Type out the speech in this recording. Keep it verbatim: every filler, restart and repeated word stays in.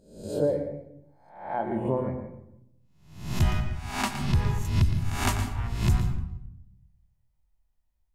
Say, happy plumbing.